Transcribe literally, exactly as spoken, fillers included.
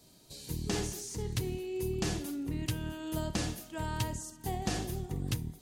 Mississippi in the middle of a dry spell.